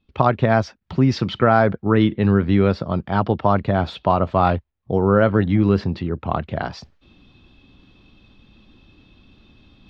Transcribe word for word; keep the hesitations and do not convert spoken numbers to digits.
podcast, please subscribe, rate, and review us on Apple Podcasts, Spotify, or wherever you listen to your podcast.